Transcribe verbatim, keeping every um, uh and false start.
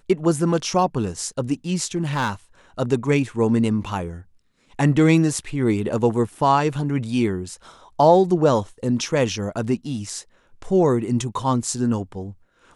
It was the metropolis of the eastern half of the great Roman Empire, and during this period of over five hundred years, all the wealth and treasure of the East poured into Constantinople,